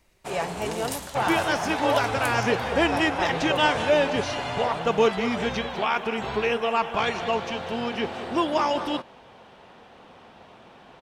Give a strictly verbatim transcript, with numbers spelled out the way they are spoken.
E a Reniona Clara. Pela segunda trave, ele mete na rede. Porta Bolívia de quatro em plena La Paz da altitude, no alto